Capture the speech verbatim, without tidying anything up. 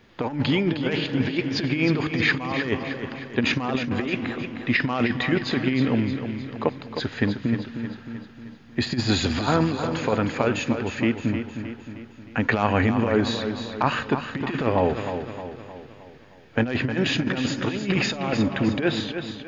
Darum ging, den rechten Weg zu gehen, durch die schmale, den schmalen Weg, die schmale Tür zu gehen, um Gott zu finden, ist dieses Warnwort vor den falschen Propheten ein klarer Hinweis. Achtet bitte darauf. Wenn euch Menschen ganz dringlich sagen, tu das,